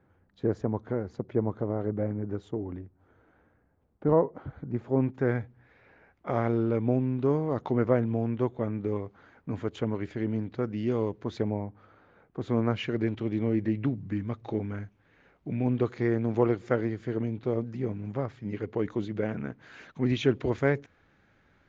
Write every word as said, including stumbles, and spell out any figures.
ce la siamo, sappiamo cavare bene da soli. Però di fronte al mondo, a come va il mondo quando non facciamo riferimento a Dio, possiamo, possono nascere dentro di noi dei dubbi. Ma come? Un mondo che non vuole fare riferimento a Dio non va a finire poi così bene. Come dice il profeta,